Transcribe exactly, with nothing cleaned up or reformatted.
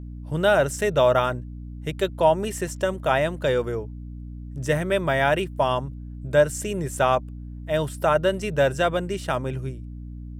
हुन अरिसे दौरान हिक क़ौमी सिस्टम क़ाइमु कयो वियो, जंहिं में मयारी फ़ार्म, दर्सी निसाब ऐं उस्तादनि जी दर्जाबंदी शामिल हुई।